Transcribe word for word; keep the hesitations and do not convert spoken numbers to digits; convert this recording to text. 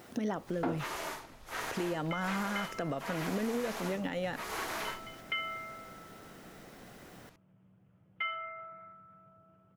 ไม่หลับเลยเพลียมากแต่แบบมันไม่รู้จะทำยังไงอ่ะ